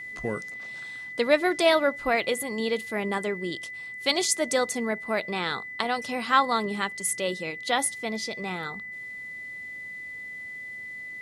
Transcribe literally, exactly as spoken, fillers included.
Report. The Riverdale report isn't needed for another week. Finish the Dilton report now. I don't care how long you have to stay here. Just finish it now.